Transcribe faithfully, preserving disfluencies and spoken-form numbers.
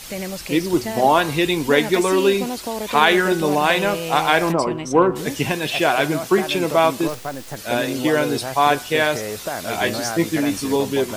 Tenemos que Maybe with Vaughn hitting regularly, bueno, pues sí, higher in the lineup. I, I don't know. We're, again, a shot. I've been preaching about this uh, here on this podcast. Uh, I just think there needs a little bit of